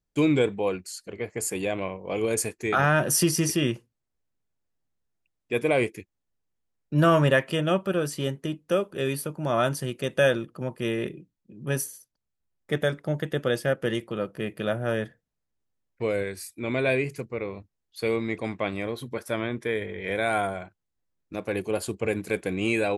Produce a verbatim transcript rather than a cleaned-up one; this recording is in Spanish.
Thunderbolts, creo que es que se llama, o algo de ese estilo. Ah, sí, sí, sí. ¿Ya te la viste? No, mira que no, pero sí en TikTok he visto como avances y qué tal, como que, pues, qué tal, como que te parece la película o que, que la vas a ver. Pues no me la he visto, pero según mi compañero, supuestamente era una película súper entretenida,